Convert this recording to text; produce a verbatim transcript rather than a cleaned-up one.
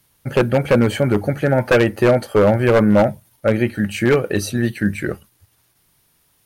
Complète donc la notion de complémentarité entre environnement, agriculture et sylviculture.